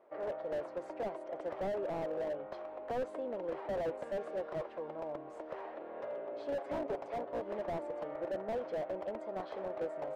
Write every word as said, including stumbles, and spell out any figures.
Curriculars were stressed at a very early age. They seemingly followed socio-cultural norms. She attended Temple University with a major in international business.